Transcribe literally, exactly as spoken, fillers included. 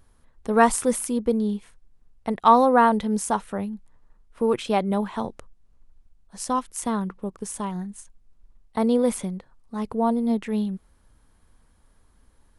the restless sea beneath, and all around him suffering, for which he had no help. A soft sound broke the silence, and he listened like one in a dream.